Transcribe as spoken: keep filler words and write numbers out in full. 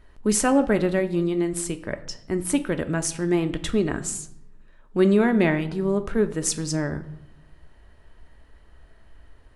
We celebrated our union in secret, and secret it must remain between us. When you are married, you will approve this reserve.